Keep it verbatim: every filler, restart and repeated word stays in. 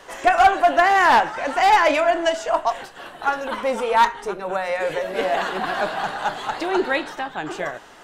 Go over there. There, you're in the shot. I'm busy acting away over here. You know? Doing great stuff, I'm sure.